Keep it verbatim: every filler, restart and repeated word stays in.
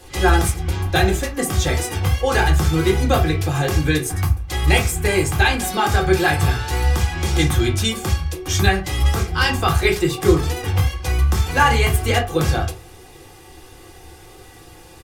planst, deine Fitness checkst oder einfach nur den Überblick behalten willst. Nextday ist dein smarter Begleiter. Intuitiv, schnell und einfach richtig gut. Lade jetzt die App runter.